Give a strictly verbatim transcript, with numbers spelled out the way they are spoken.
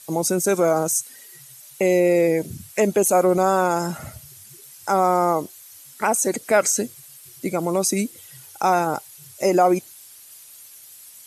estamos encerradas, eh, empezaron a, a acercarse, digámoslo así, a el hábito